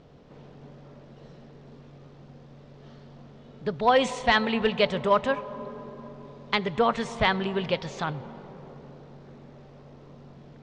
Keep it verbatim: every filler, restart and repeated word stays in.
The boy's family will get a daughter, and the daughter's family will get a son.